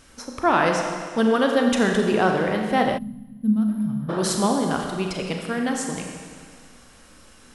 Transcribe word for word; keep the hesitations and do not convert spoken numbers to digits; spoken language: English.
surprised when one of them turned to the other and fed it. The mother hummer was small enough to be taken for a nestling.